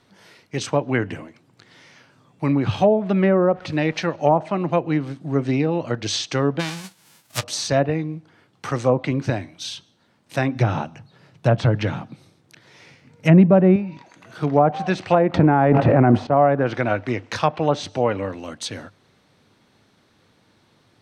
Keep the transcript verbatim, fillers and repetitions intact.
It's what we're doing. When we hold the mirror up to nature, often what we reveal are disturbing, upsetting, provoking things. Thank God. That's our job. Anybody who watched this play tonight, and I'm sorry, there's going to be a couple of spoiler alerts here.